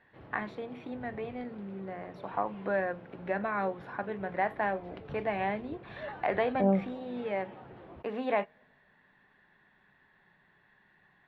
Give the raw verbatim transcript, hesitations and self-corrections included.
عشان في ما بين ال- صحاب الجامعة وصحاب المدرسة وكده يعني دايما اه. في غيرة.